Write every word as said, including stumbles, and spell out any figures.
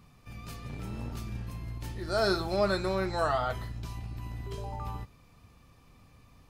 That is one annoying rock.